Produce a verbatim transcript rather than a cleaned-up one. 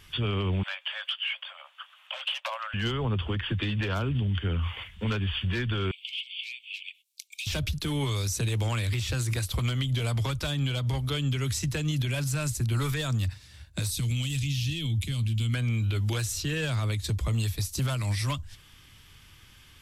Euh, on a été tout de suite euh, conquis par le lieu, on a trouvé que c'était idéal, donc euh, on a décidé de... Chapiteau euh, célébrant les richesses gastronomiques de la Bretagne, de la Bourgogne, de l'Occitanie, de l'Alsace et de l'Auvergne euh, seront érigés au cœur du domaine de Boissière avec ce premier festival en juin.